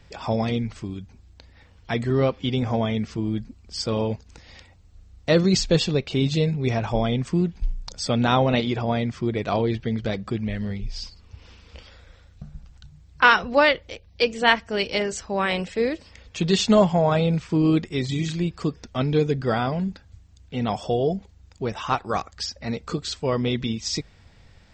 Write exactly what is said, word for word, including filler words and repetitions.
Hawaiian food. I grew up eating Hawaiian food, so every special occasion we had Hawaiian food. So now when I eat Hawaiian food, it always brings back good memories. Uh, what exactly is Hawaiian food? Traditional Hawaiian food is usually cooked under the ground in a hole with hot rocks, and it cooks for maybe six